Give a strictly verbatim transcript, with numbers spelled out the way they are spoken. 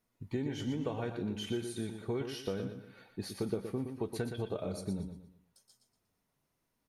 Die dänische Minderheit in Schleswig-Holstein ist von der fünf Prozent Hürde ausgenommen.